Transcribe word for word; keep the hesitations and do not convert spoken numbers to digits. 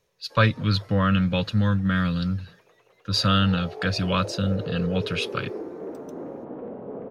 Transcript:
Speight was born in Baltimore, Maryland, the son of Gussie Watson and Walter Speight.